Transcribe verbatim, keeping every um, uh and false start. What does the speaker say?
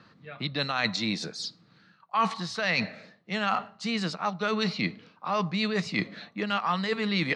Yeah. He denied Jesus. After saying, you know, Jesus, I'll go with you. I'll be with you. You know, I'll never leave you.